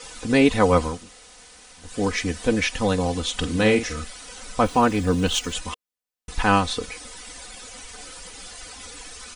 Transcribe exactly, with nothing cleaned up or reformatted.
The maid, however, before she had finished telling all this to the Major, by finding her mistress behind the passage.